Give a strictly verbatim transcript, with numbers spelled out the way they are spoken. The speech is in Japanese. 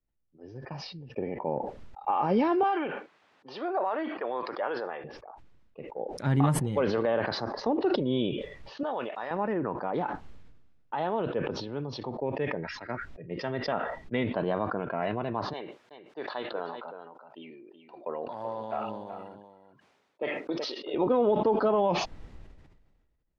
難しいんですけど、結構、謝る、自分が悪いって思う時あるじゃないですか。結構。ありますね。これ自分がやらかしたって。その時に、素直に謝れるのか、いや、謝るとやっぱ自分の自己肯定感が下がって、めちゃめちゃメンタルやばくなるから謝れませんっていうタイプなのかっていうところが。でうち僕の元カノは